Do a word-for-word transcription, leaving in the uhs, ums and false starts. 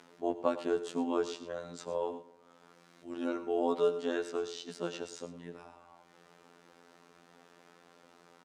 못 박혀 죽으시면서 우리를 모든 죄에서 씻으셨습니다.